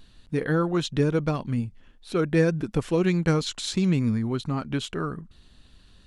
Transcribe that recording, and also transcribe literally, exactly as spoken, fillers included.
The air was dead about me, so dead that the floating dust seemingly was not disturbed.